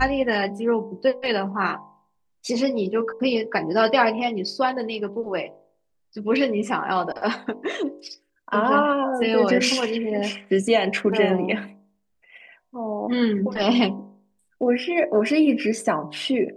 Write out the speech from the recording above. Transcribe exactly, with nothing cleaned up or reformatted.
力的肌肉不对的话，其实你就可以感觉到第二天你酸的那个部位就不是你想要的啊。所以我通过这些实践出真理。哦，嗯，对，我是我是一直想去，